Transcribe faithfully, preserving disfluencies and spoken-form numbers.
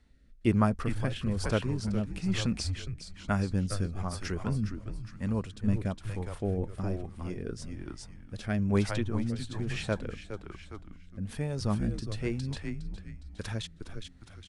In my professional studies and avocations, I have been so hard-driven, in order to make up for four idle years, that I am wasted almost to a shadow, and fears are entertained that I should